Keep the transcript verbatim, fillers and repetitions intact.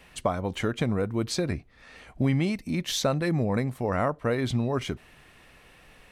Bible Church in Redwood City. We meet each Sunday morning for our praise and worship.